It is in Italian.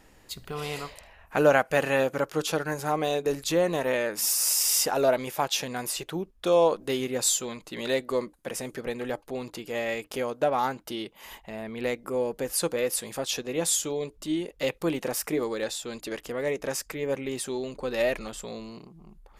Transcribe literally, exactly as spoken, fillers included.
Sì, più o meno. Allora, per, per approcciare un esame del genere, sì, allora mi faccio innanzitutto dei riassunti, mi leggo, per esempio prendo gli appunti che, che ho davanti, eh, mi leggo pezzo pezzo, mi faccio dei riassunti e poi li trascrivo quei riassunti, perché magari trascriverli su un quaderno, su un,